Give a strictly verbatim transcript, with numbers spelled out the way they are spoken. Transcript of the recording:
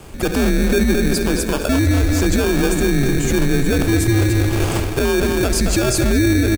Сейчас